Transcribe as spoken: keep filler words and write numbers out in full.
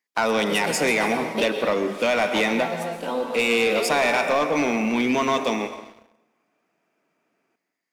adueñarse, digamos, del producto de la tienda. Eh, o sea, era todo como muy monótono.